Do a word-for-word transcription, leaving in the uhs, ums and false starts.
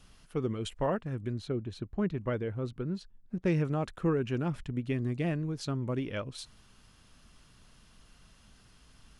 for the most part, have been so disappointed by their husbands that they have not courage enough to begin again with somebody else.